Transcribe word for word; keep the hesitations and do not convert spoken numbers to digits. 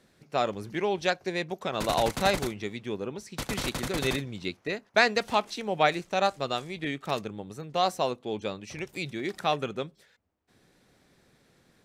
miktarımız bir olacaktı ve bu kanala altı ay boyunca videolarımız hiçbir şekilde önerilmeyecekti. Ben de P U B G Mobile ihtar atmadan videoyu kaldırmamızın daha sağlıklı olacağını düşünüp videoyu kaldırdım.